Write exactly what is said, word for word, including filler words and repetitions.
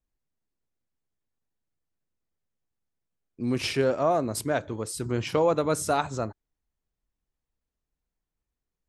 مش اه انا سمعته بس مش هو ده بس احزن.